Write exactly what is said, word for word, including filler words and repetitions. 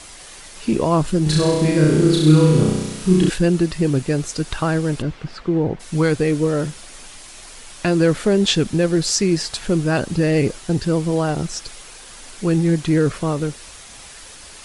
He often told me that it was William who defended him against a tyrant at the school where they were, and their friendship never ceased from that day until the last, when your dear father